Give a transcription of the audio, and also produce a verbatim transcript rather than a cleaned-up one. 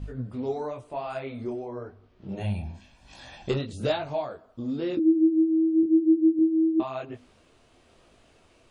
glorify your name. And it's that heart. Live God